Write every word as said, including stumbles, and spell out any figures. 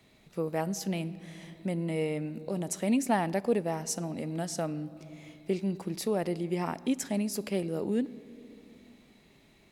på verdensturnéen. Men øh, under træningslejren, der kunne det være sådan nogle emner som, hvilken kultur er det lige, vi har i træningslokalet og uden?